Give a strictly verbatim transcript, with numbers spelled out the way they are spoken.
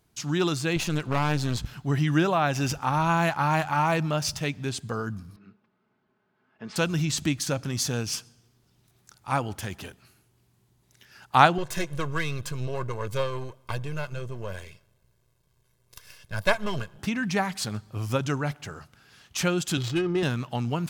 realization that rises where he realizes, I, I, I must take this burden. And suddenly he speaks up and he says, I will take it. I will take the ring to Mordor, though I do not know the way. Now at that moment, Peter Jackson, the director, chose to zoom in on one